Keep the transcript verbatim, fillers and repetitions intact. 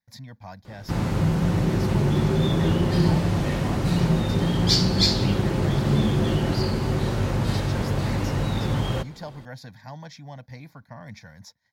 It's in your podcast. You tell Progressive how much you want to pay for car insurance,